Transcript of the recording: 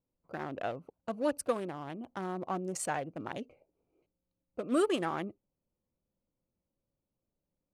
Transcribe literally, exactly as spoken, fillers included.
background of of what's going on um, on this side of the mic. But moving on,